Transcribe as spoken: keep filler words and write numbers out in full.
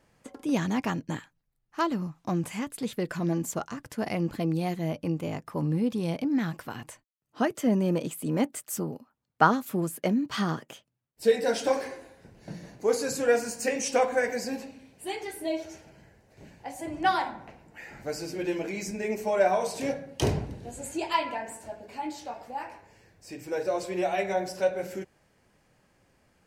Diana Gantner. Hallo und herzlich willkommen zur aktuellen Premiere in der Komödie im Marquardt. Heute nehme ich Sie mit zu Barfuß im Park. Zehnter Stock? Wusstest du, dass es zehn Stockwerke sind? Sind es nicht. Es sind neun. Was ist mit dem Riesending vor der Haustür? Das ist die Eingangstreppe, kein Stockwerk. Sieht vielleicht aus wie eine Eingangstreppe für...